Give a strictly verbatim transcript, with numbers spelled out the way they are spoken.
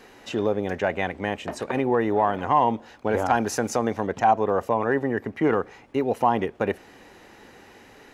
So you're living in a gigantic mansion, so anywhere you are in the home, when yeah. it's time to send something from a tablet or a phone or even your computer, it will find it. But if